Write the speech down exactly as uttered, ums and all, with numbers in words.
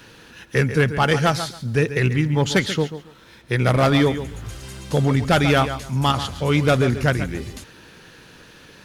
entre parejas del mismo sexo en la radio comunitaria más oída del Caribe.